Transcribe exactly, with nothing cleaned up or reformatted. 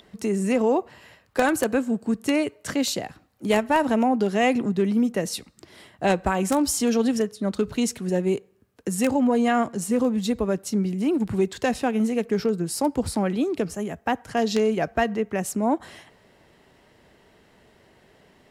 coûter zéro, comme ça peut vous coûter très cher. Il n'y a pas vraiment de règles ou de limitations. Euh, par exemple, si aujourd'hui vous êtes une entreprise que vous avez zéro moyen, zéro budget pour votre team building, vous pouvez tout à fait organiser quelque chose de cent pour cent en ligne, comme ça il n'y a pas de trajet, il n'y a pas de déplacement.